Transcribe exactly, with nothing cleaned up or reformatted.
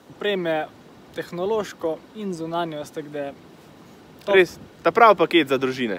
opreme tehnološko in zunanjost, tako da... Res, ta prav paket za družine.